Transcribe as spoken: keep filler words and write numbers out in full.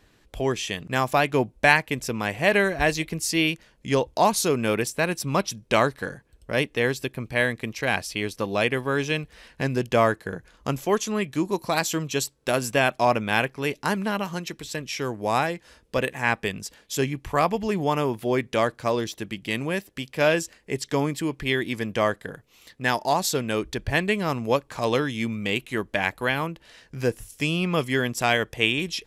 portion. Now, if I go back into my header, as you can see, you'll also notice that it's much darker, right? There's the compare and contrast. Here's the lighter version and the darker. Unfortunately, Google Classroom just does that automatically. I'm not one hundred percent sure why, but it happens. So you probably want to avoid dark colors to begin with because it's going to appear even darker. Now, also note, depending on what color you make your background, the theme of your entire page